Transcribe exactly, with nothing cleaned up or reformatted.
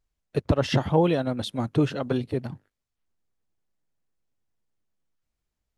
اترشحولي، انا ما سمعتوش قبل كده.